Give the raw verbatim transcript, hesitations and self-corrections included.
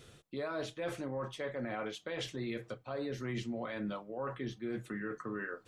Yeah, it's definitely worth checking out, especially if the pay is reasonable and the work is good for your career.